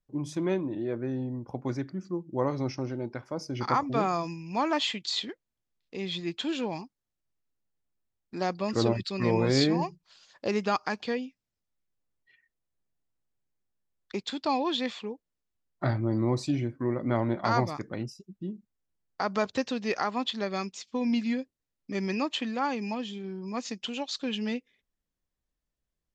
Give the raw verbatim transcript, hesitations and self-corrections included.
une semaine et avait, ils me proposaient plus Flow. Ou alors ils ont changé l'interface et j'ai pas Ah trouvé. bah moi là je suis dessus et je l'ai toujours, hein. La bande Je vais Serait ton émotion. l'explorer. Elle est dans Accueil. Et tout en haut, j'ai Flow. Ah, mais moi aussi j'ai Flow là. Mais on est... Ah avant, bah, c'était pas ici. Si. ah bah peut-être au dé- avant tu l'avais un petit peu au milieu. Mais maintenant tu l'as et moi je moi c'est toujours ce que je mets.